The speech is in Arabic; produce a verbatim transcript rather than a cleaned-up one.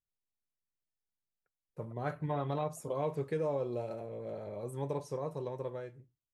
طب معاك م- ملعب سرعات وكده، ولا قصدي مضرب سرعات ولا مضرب عادي؟